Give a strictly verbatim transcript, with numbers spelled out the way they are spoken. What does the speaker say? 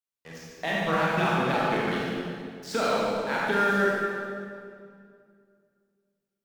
and perhaps not without good reason. So, after